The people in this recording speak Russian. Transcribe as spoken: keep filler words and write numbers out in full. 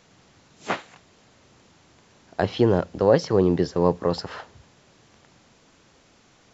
афина давай сегодня без вопросов